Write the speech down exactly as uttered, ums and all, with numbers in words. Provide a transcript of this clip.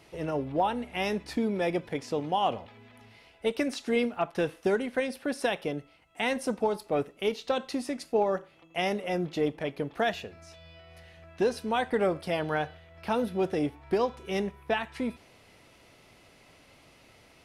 in a one and two megapixel model. It can stream up to thirty frames per second and supports both H two sixty-four and M J P E G compressions. This microdome camera comes with a built-in factory